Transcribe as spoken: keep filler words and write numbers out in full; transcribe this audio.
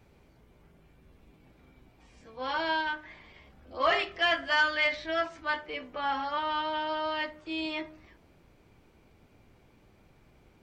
Сва, ой, казали, що свати багаті.